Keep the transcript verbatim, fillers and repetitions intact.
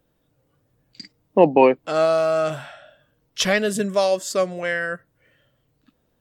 Oh boy. Uh, China's involved somewhere.